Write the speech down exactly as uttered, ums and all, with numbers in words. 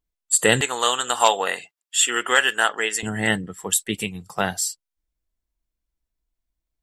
Standing alone in the hallway, she regretted not raising her hand before speaking in class.